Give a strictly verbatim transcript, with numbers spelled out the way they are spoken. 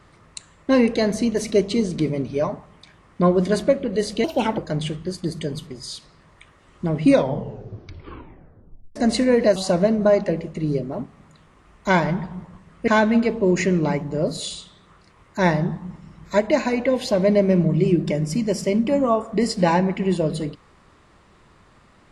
Now you can see the sketch is given here. Now with respect to this sketch, we have to construct this distance space. Now here, consider it as seven by thirty-three millimeters and having a portion like this, and at a height of seven millimeters only, you can see the center of this diameter is also